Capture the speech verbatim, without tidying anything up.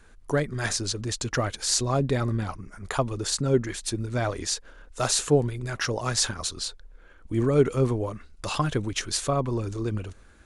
Great masses of this detritus slide down the mountain and cover the snowdrifts in the valleys, thus forming natural ice houses. We rode over one, the height of which was far below the limit of